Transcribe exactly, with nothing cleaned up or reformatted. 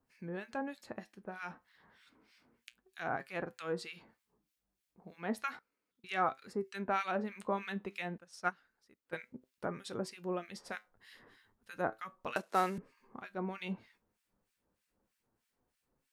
myöntänyt, että tämä ää, kertoisi huumeista. Ja sitten täällä esim. Kommenttikentässä sitten tämmöisellä sivulla, missä tätä kappaletta on aika moni